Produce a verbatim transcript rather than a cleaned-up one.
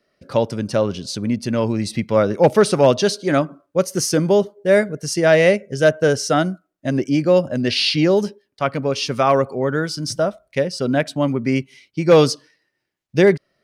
Cult of intelligence. So we need to know who these people are. Oh, first of all, just, you know, what's the symbol there with the C I A? Is that the sun and the eagle and the shield? Talking about chivalric orders and stuff. Okay. So next one would be, he goes, they're